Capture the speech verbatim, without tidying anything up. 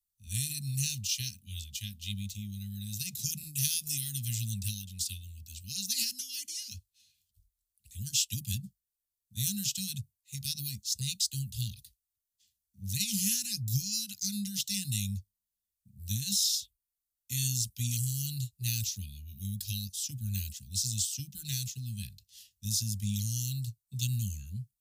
They didn't have chat, what is it, chat G P T, whatever it is. They couldn't have the artificial intelligence tell them what this was. They had no idea. They weren't stupid. They understood, hey, by the way, snakes don't talk. They had a good understanding. This is beyond natural, what we would call supernatural. This is a supernatural event. This is beyond the norm.